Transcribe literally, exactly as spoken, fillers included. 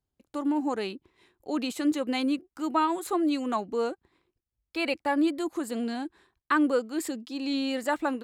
Actor महरै audition जोबनायनि गोबाव समनि उनावबो केरेक्टारनि दुखुजोंनो आंबो गोसो गिलिर जाफ्लांदोंमोन।